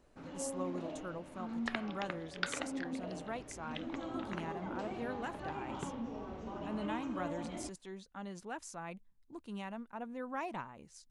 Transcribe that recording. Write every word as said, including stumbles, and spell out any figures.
The slow little turtle felt the ten brothers and sisters on his right side looking at him out of their left eyes, and the nine brothers and sisters on his left side looking at him out of their right eyes.